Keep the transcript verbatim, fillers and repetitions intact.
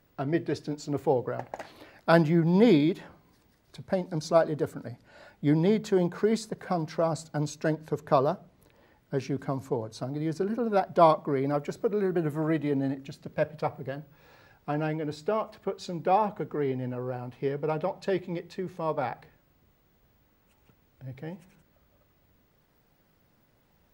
a mid-distance and a foreground. And you need to paint them slightly differently. You need to increase the contrast and strength of colour as you come forward. So I'm going to use a little of that dark green. I've just put a little bit of Viridian in it just to pep it up again. And I'm going to start to put some darker green in around here, but I'm not taking it too far back. Okay.